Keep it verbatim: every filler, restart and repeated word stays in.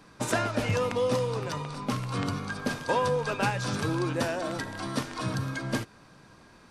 Sorry, your moon over my shoulder.